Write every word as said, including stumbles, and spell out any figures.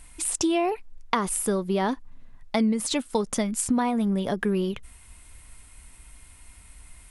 dear?" asked Sylvia, and Mister Fulton smilingly agreed.